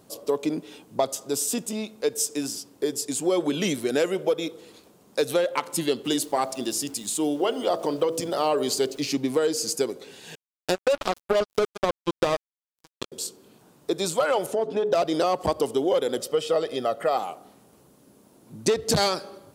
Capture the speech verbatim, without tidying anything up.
talking, but the city it's, is it's, it's where we live, and everybody is very active and plays part in the city. So when we are conducting our research, it should be very systemic. And then as well, it is very unfortunate that in our part of the world, and especially in Accra, data